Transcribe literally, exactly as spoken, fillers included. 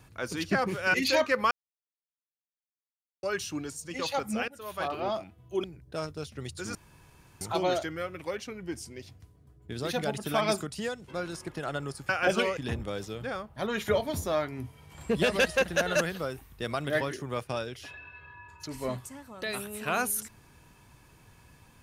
Also ich habe äh, ich denke hab, mal, Rollschuhen ist nicht auf Platz eins, aber weit oben. Und da, das stimme ich zu. Das ist, das ist komisch, denn mit Rollschuhen willst du nicht. Wir sollten gar nicht so lange diskutieren, weil es gibt den anderen nur zu viele, also, viele Hinweise. Ja. Hallo, ich will auch was sagen. Ja, aber es gibt den anderen nur Hinweise. Der Mann mit Rollschuhen war falsch. Super. Ach, krass.